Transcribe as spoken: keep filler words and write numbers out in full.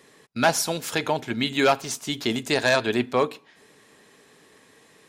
Masson fréquente le milieu artistique et littéraire de l'époque.